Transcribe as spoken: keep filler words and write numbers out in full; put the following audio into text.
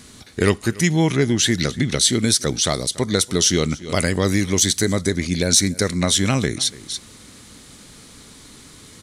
El objetivo es reducir las vibraciones causadas por la explosión para evadir los sistemas de vigilancia internacionales.